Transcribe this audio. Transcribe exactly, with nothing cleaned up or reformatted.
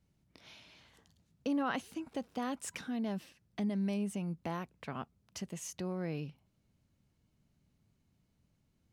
You know, I think that that's kind of an amazing backdrop to the story.